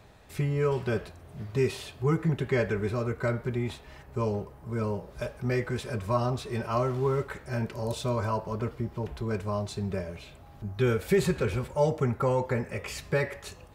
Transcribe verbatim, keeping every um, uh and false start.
feel that this working together with other companies will will make us advance in our work and also help other people to advance in theirs. The visitors of OpenCo can expect